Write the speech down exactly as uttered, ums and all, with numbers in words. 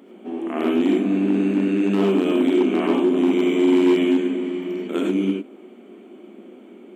عن النبأ العظيم